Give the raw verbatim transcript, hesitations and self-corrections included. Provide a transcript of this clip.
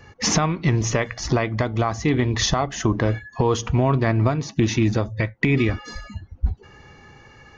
Some insects, like the glassy-winged sharpshooter, host more than one species of bacteria.